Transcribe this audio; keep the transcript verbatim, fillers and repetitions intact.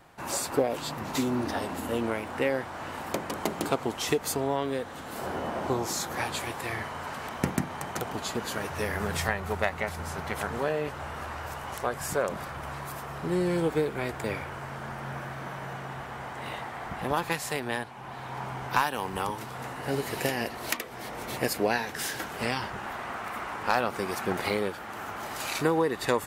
scratched beam type thing right there. A couple chips along it. A little scratch right there. A couple chips right there. I'm going to try and go back at this a different way. Like so. A little bit right there. And like I say, man, I don't know. Now look at that. That's wax. Yeah. I don't think it's been painted. No way to tell.